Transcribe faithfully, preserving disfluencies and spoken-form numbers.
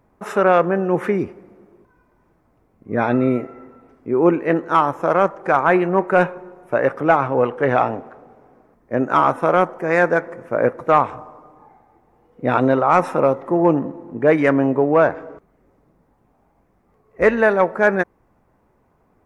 أثر منه فيه. يعني يقول إن أعثرتك عينك فاقلعها والقها عنك، إن أعثرتك يدك فاقطعها. يعني العثرة تكون جاية من جواه، إلا لو كان